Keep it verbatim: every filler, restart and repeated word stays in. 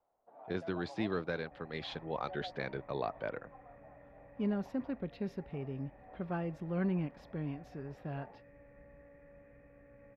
is the receiver of that information will understand it a lot better. You know, simply participating provides learning experiences that